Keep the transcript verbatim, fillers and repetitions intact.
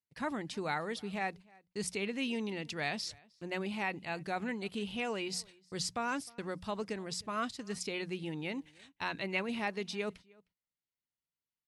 cover in two hours. We had the State of the Union address, and then we had uh, Governor Nikki Haley's response, the Republican response to the State of the Union, um, and then we had the G O P